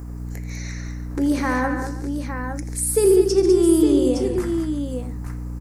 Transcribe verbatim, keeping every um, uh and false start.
We have we have silly chili. Silly chili.